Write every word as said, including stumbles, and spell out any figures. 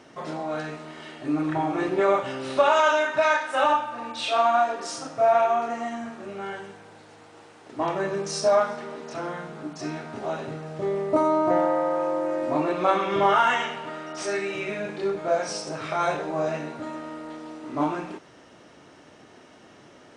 away. In the moment your father backed up and tried to slip out in the night, the moment in stark turned into your play. The moment my mind said you do best to hide away. The moment